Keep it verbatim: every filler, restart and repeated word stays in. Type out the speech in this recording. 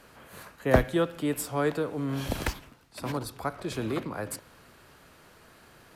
reagiert, geht es heute um, ich sag mal, das praktische Leben als